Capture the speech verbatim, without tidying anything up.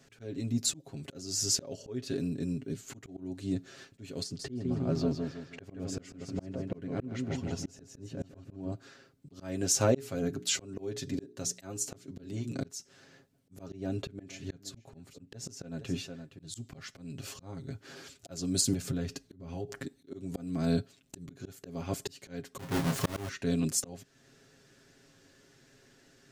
in die Zukunft. Also es ist ja auch heute in, in, in Futurologie durchaus ein Thema. Also, also Stefan, du hast ja schon das Mindloading angesprochen. Das ist jetzt nicht einfach nur reine Sci-Fi. Da gibt es schon Leute, die das ernsthaft überlegen als Variante menschlicher Zukunft. Und das ist ja natürlich, ja natürlich eine super spannende Frage. Also müssen wir vielleicht überhaupt irgendwann mal den Begriff der Wahrhaftigkeit komplett in Frage stellen und uns darauf